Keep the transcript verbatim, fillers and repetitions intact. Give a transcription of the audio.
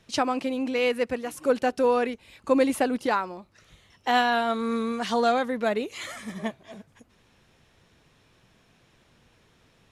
Diciamo anche in inglese per gli ascoltatori, come li salutiamo? Um, hello everybody.